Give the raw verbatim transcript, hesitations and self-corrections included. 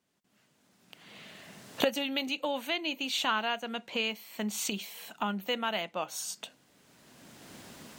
Rydw i'n mynd i ofyn iddi siarad am y peth yn syth, ond ddim ar e-bost.